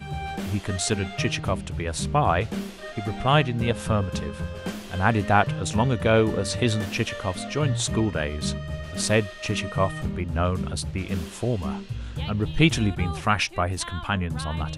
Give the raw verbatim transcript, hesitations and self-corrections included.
When he considered Chichikov to be a spy, he replied in the affirmative, and added that as long ago as his and Chichikov's joint school days, the said Chichikov had been known as the Informer, and repeatedly been thrashed by his companions on that